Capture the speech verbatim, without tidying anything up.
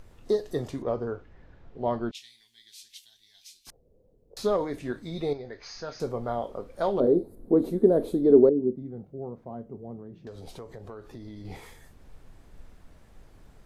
it into other longer chain omega six fatty acids. So if you're eating an excessive amount of L A, which you can actually get away with even four or five to one ratios and still convert the